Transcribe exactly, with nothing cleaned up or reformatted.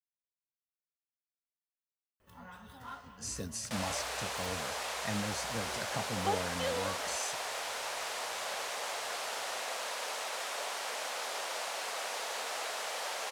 since Musk took over, and there's, there's a couple more in the works.